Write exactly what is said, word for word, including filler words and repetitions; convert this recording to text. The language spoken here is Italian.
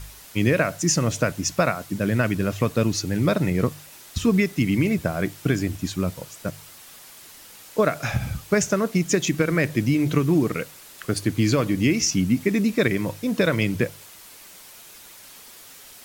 I razzi sono stati sparati dalle navi della flotta russa nel Mar Nero su obiettivi militari presenti sulla costa. Ora, questa notizia ci permette di introdurre questo episodio di Aesidi che dedicheremo interamente